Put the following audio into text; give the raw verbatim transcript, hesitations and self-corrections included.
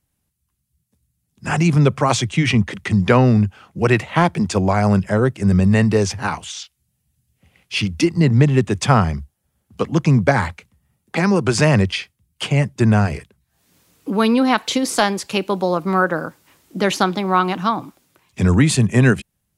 Not even the prosecution could condone what had happened to Lyle and Eric in the Menendez house. She didn't admit it at the time, but looking back, Pamela Bozanich can't deny it. When you have two sons capable of murder, there's something wrong at home. In a recent interview,